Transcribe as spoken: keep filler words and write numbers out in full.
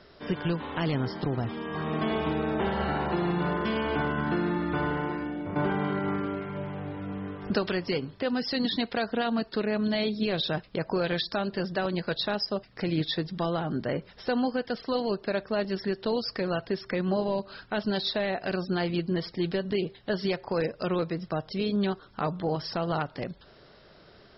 циклю Алена Струве. Добрый день. Тема сегодняшней программы – турэмная ежа, якую арыштанты з даўняга часу клічуць баландай. Само гэта слово ў перакладзе з літоўскай латышскай моваў азначае разнавіднасць лебяды, з якой робяць батвінню або салаты.